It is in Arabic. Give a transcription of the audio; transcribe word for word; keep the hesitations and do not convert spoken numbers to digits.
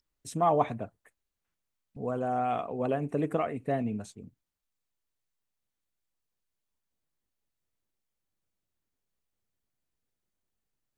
تسمعه وحدك، ولا ولا انت ليك رأي تاني مثلا؟